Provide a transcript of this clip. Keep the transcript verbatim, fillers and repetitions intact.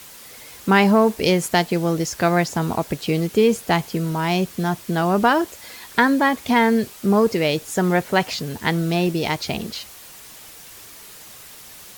My hope is that you will discover some opportunities that you might not know about and that can motivate some reflection and maybe a change.